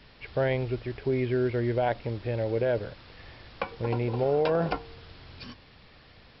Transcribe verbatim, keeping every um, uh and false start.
springs with your tweezers or your vacuum pen or whatever. When you need more,